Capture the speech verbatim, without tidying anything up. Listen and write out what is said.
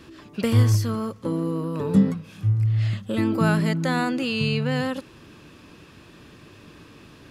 Beso, oh, lenguaje tan divertido.